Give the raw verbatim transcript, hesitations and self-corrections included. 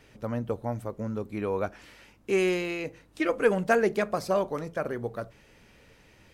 departamento Juan Facundo Quiroga. Eh, quiero preguntarle qué ha pasado con esta revocación.